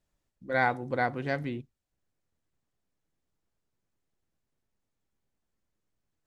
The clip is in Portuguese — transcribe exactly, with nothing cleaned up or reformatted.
Brabo, brabo, já vi.